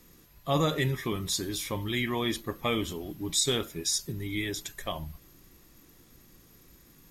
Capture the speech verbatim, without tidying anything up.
Other influences from Leroy's proposal would surface in the years to come.